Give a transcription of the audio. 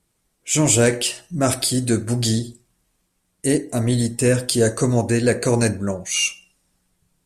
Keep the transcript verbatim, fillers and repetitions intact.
Jean-Jacques, marquis de Bougy, est un militaire qui a commandé la Cornette blanche.